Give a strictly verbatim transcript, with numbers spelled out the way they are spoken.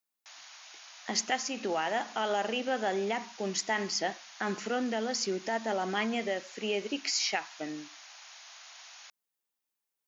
Està situada a la riba del llac Constança, enfront de la ciutat alemanya de Friedrichshafen.